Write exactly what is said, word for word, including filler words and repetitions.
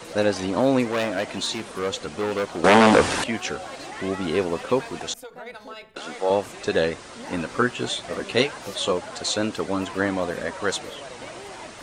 That is the only way I can see for us to build up a world of the future who will be able to cope with this involved today in the purchase of a cake of soap to send to one's grandmother at Christmas.